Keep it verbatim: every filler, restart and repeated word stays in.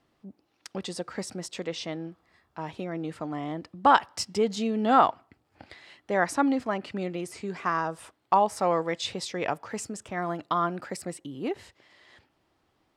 which is a Christmas tradition uh, here in Newfoundland. But did you know there are some Newfoundland communities who have also a rich history of Christmas caroling on Christmas Eve?